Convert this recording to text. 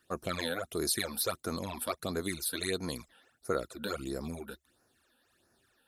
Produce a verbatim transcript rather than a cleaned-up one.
har planerat och iscensatt en omfattande vilseledning för att dölja mordet.